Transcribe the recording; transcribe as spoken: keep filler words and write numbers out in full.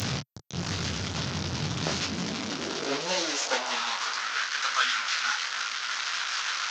У меня есть сомнения.